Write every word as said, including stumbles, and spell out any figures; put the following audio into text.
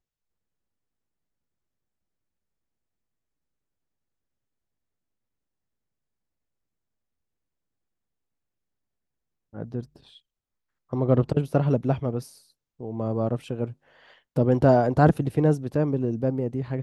ما قدرتش. انا ما جربتهاش بصراحه الا بلحمه بس، وما بعرفش غير. طب انت انت عارف اللي في ناس بتعمل الباميه دي حاجه